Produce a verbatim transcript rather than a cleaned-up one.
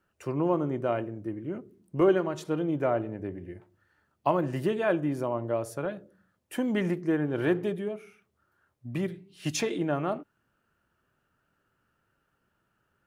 Turnuvanın idealini de biliyor. Böyle maçların idealini de biliyor. Ama lige geldiği zaman Galatasaray tüm bildiklerini reddediyor. Bir hiçe inanan